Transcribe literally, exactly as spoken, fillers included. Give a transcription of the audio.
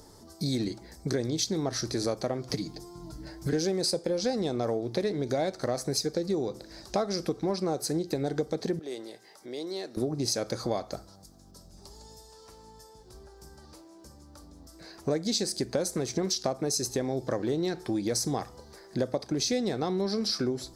или граничным маршрутизатором трид. В режиме сопряжения на роутере мигает красный светодиод. Также тут можно оценить энергопотребление – менее двух десятых ватта. Логический тест начнем с штатной системы управления Tuya Smart. Для подключения нам нужен шлюз,